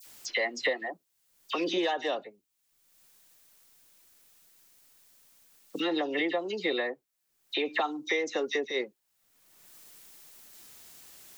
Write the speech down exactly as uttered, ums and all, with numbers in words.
चैन चैन है, उनकी यादें आ गई। तुमने लंगड़ी टांग नहीं खेला है? एक टांग पे चलते थे,